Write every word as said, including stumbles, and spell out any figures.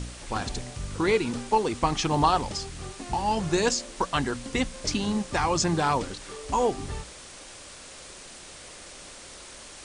plastic, creating fully functional models. All this for under fifteen thousand dollars. Oh,